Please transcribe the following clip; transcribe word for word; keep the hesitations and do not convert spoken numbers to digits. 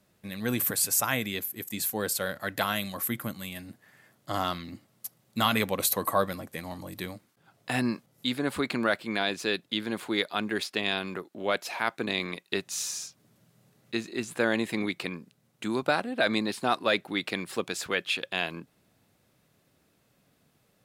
and really for society if, if these forests are, are dying more frequently and um, not able to store carbon like they normally do. And even if we can recognize it, even if we understand what's happening, it's is is there anything we can do about it? I mean, it's not like we can flip a switch and